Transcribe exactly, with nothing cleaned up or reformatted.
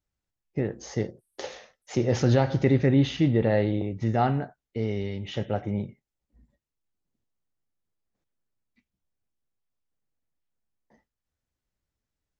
Che- sì, sì, e so già a chi ti riferisci, direi Zidane e Michel Platini.